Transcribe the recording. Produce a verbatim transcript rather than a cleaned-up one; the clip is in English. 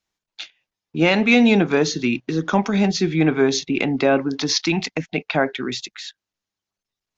Yanbian University is a comprehensive university endowed with distinct ethnic characteristics.